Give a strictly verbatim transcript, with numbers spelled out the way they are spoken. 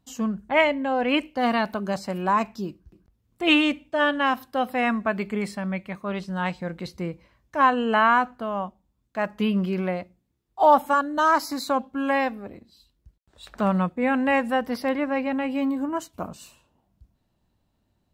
Σουν ε, νωρίτερα τον Κασελάκη. Τι ήταν αυτό, Θεέ μου, παντικρίσαμε και χωρίς να έχει ορκιστεί. Καλά το κατήγγειλε ο Θανάσης ο Πλεύρης, στον οποίον έδα τη σελίδα για να γίνει γνωστός.